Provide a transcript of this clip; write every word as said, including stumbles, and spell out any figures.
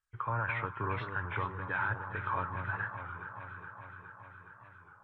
که کارش را درست انجام بدهد به کار میبرد.